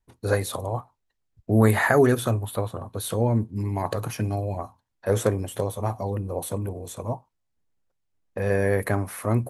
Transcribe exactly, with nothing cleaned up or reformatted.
زي صلاح، ويحاول يوصل لمستوى صلاح، بس هو ما اعتقدش ان هو هيوصل لمستوى صلاح او اللي وصل له صلاح. آه كان فرانكو